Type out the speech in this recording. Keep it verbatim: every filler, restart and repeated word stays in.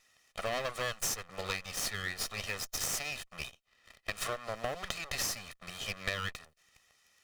At all events, said Milady seriously, he has deceived me, and from the moment he deceived me, he merited